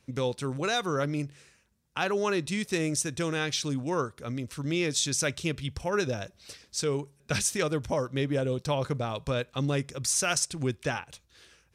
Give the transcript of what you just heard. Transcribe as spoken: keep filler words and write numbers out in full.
built or whatever. I mean, I don't want to do things that don't actually work. I mean, for me, it's just, I can't be part of that. So that's the other part maybe I don't talk about, but I'm like obsessed with that.